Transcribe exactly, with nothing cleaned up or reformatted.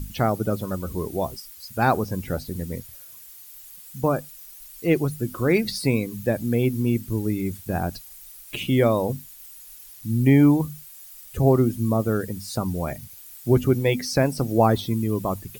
child that doesn't remember who it was. So that was interesting to me. But it was the grave scene that made me believe that Kyo knew Toru's mother in some way, which would make sense of why she knew about the